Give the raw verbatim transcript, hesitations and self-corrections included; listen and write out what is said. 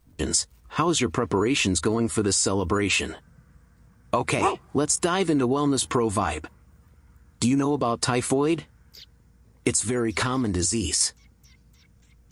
How's your preparations going for this celebration? Okay, let's dive into Wellness Pro Vibe. Do you know about typhoid? It's a very common disease.